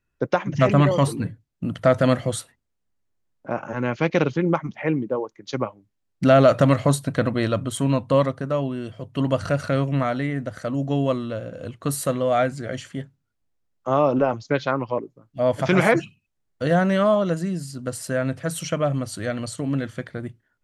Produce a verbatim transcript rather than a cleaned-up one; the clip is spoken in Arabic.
ده بتاع احمد بتاع حلمي تامر دوت ولا حسني، ايه؟ بتاع تامر حسني. آه، انا فاكر فيلم احمد حلمي دوت كان شبهه. لا لا، تامر حسني كانوا بيلبسوه نضارة كده ويحطوا له بخاخة يغمى عليه، يدخلوه جوه ال- القصة اللي هو عايز يعيش فيها. اه لا، ما سمعتش عنه خالص ده. اه الفيلم فحسه حلو. ش- يعني اه لذيذ، بس يعني تحسه شبه مس... يعني مسروق من الفكرة دي.